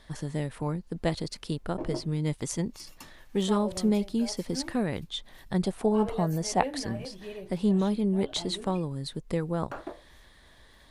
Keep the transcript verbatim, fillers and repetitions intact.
Arthur, therefore, the better to keep up his munificence, resolved to make use of his courage, and to fall upon the Saxons, that he might enrich his followers with their wealth.